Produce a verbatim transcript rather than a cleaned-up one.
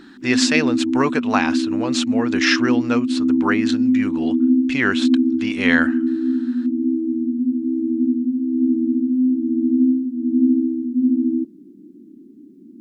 The assailants broke at last, and once more the shrill notes of the brazen bugle pierced the air.